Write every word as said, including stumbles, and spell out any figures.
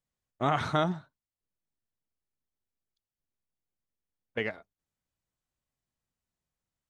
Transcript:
Ajá. Pega.